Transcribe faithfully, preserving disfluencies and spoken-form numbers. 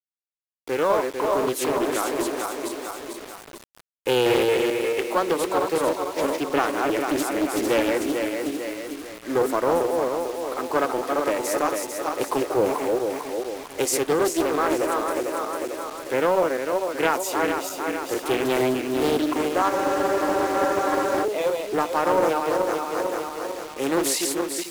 però con condizioni vitali. E quando scotterò certi brani agli artisti veri, lo farò ancora con testa e con cuore. E se dovrò dire male, lo farò. Però grazie, perché mi hai ricordato la parola e non si